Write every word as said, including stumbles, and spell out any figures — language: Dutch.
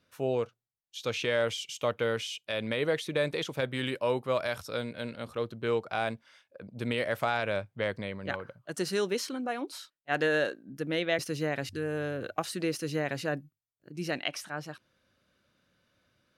voor stagiairs, starters en meewerkstudenten is? Of hebben jullie ook wel echt een, een, een grote bulk aan de meer ervaren werknemer ja, nodig? Het is heel wisselend bij ons. Ja, de, de meewerkstagiaires, de afstudeerstagiaires, ja, die zijn extra, zeg